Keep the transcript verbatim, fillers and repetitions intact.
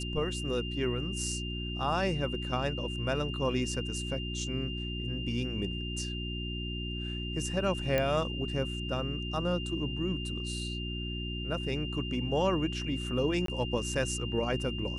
personal appearance, I have a kind of melancholy satisfaction in being minute. His head of hair would have done honor to a Brutus. Nothing could be more richly flowing or possess a brighter gloss.